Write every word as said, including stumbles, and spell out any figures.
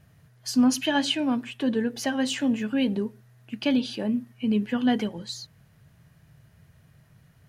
Son inspiration vient plutôt de l'observation du ruedo, du callejon et des burladeros.